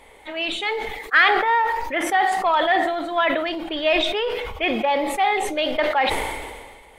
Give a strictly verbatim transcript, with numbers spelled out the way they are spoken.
And the research scholars, those who are doing PhD, they themselves make the cut